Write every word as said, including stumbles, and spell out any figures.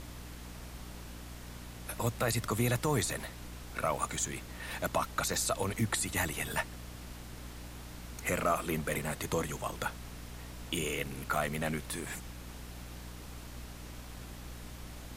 Ottaisitko vielä toisen? Rauha kysyi. Pakkasessa on yksi jäljellä. Herra Lindberg näytti torjuvalta. En kai minä nyt...